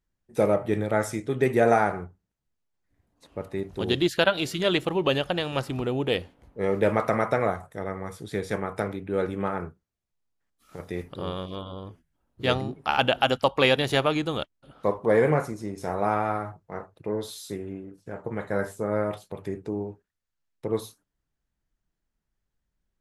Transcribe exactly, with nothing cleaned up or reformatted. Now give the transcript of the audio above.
Setiap generasi itu dia jalan seperti itu. Oh, jadi sekarang isinya Liverpool banyak kan yang masih muda-muda ya? Ya, udah matang-matang lah, sekarang masuk usia-usia matang di dua puluh limaan seperti itu. Eh, yang Jadi ada ada top playernya siapa gitu nggak? top player masih si Salah, Pak, terus si siapa McAllister seperti itu. Terus